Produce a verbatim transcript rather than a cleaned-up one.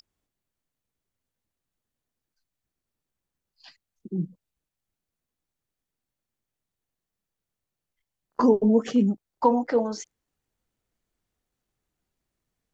¿Cómo que no? ¿Cómo que un